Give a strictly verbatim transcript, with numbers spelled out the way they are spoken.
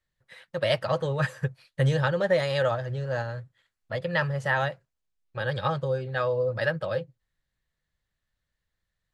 Nó bẻ cổ tôi quá. Hình như họ nó mới thi ai eo rồi, hình như là bảy chấm năm hay sao ấy, mà nó nhỏ hơn tôi đâu bảy tám tuổi.